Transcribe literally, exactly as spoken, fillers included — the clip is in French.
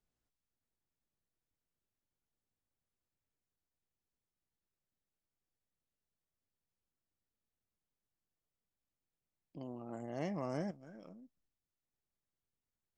Ouais, ouais, ouais, ouais.